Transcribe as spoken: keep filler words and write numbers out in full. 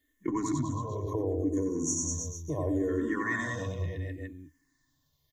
it was, it was really cool because, you know, you're, you're in it and, and, and